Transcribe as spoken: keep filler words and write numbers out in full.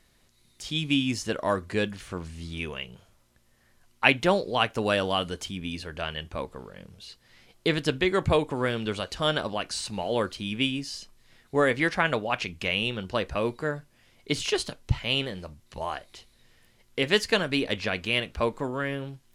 T Vs that are good for viewing. I don't like the way a lot of the T Vs are done in poker rooms. If it's a bigger poker room, there's a ton of like smaller T Vs where if you're trying to watch a game and play poker, it's just a pain in the butt. If it's going to be a gigantic poker room,